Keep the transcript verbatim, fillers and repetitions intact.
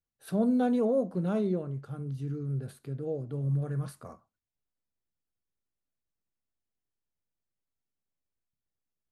そんなに多くないように感じるんですけど、どう思われますか？